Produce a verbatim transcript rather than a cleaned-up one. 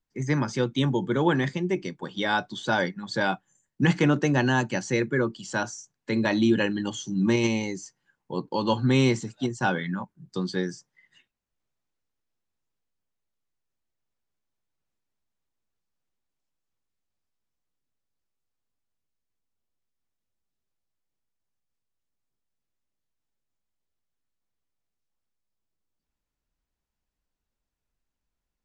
es demasiado tiempo, pero bueno, hay gente que pues ya tú sabes, ¿no? O sea, no es que no tenga nada que hacer, pero quizás tenga libre al menos un mes o, o dos meses, quién sabe, ¿no? Entonces,